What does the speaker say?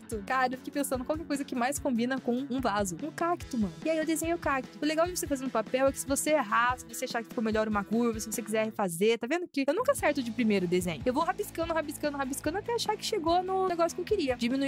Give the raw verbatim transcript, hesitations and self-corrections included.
Cara, eu fiquei pensando qual que é a coisa que mais combina com um vaso. Um cacto, mano. E aí eu desenhei o cacto. O legal de você fazer no papel é que se você errar, se você achar que ficou melhor uma curva, se você quiser refazer, tá vendo que eu nunca acerto de primeiro desenho. Eu vou rabiscando, rabiscando, rabiscando até achar que chegou no negócio que eu queria. Diminuir